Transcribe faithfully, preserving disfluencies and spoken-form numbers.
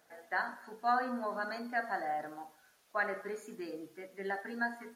Fu poi nuovamente a Palermo, quale presidente della prima sezione